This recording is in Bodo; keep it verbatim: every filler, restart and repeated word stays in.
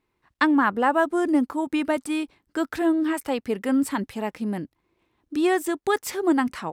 आं माब्लाबाबो नोंखौ बेबादि गोख्रों हास्थायफेरगोन सानफेराखैमोन। बेयो जोबोद सोमोनांथाव!